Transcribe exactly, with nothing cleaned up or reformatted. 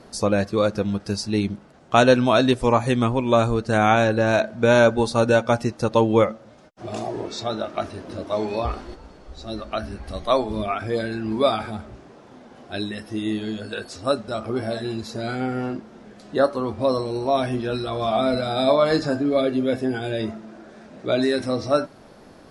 الصلاة وأتم التسليم. قال المؤلف رحمه الله تعالى: باب صدقة التطوع. باب صدقة التطوع. صدقة التطوع هي المباحة التي يتصدق بها الإنسان يطلب فضل الله جل وعلا وليست بواجبة عليه، بل يتصدق